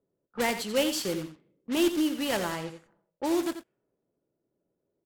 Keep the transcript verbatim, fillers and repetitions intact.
Graduation made me realize all the